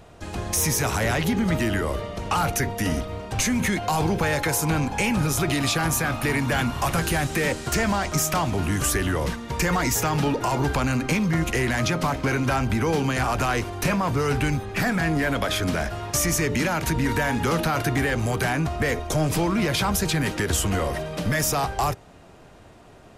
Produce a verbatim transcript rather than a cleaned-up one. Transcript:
Size hayal gibi mi geliyor? Artık değil. Çünkü Avrupa yakasının en hızlı gelişen semtlerinden Atakent'te Tema İstanbul yükseliyor. Tema İstanbul, Avrupa'nın en büyük eğlence parklarından biri olmaya aday Tema World'ün hemen yanı başında. Size bir artı birden dört artı bire modern ve konforlu yaşam seçenekleri sunuyor. Mesa Art